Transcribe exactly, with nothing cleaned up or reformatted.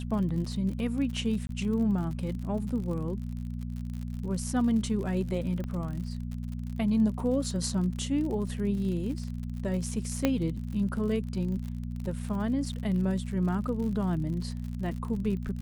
correspondents in every chief jewel market of the world were summoned to aid their enterprise, and in the course of some two or three years, they succeeded in collecting the finest and most remarkable diamonds that could be